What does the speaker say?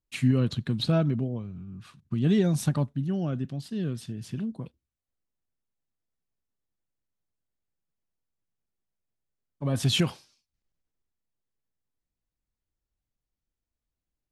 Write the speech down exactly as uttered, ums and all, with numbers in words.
des trucs comme ça, mais bon, euh, faut, faut y aller, hein, cinquante millions à dépenser, euh, c'est c'est long, quoi. Ah bah, c'est sûr.